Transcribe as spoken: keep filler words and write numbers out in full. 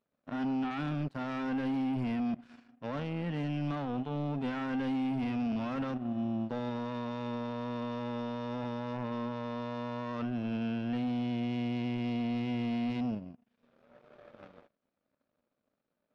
أنعمت عليهم غير المغضوب عليهم ولا الضالين.